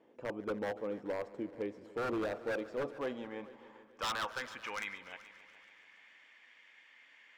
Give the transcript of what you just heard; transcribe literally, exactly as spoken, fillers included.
covered them off on his last two pieces for the Athletics. So let's bring him in. Darnell, thanks for joining me, mate.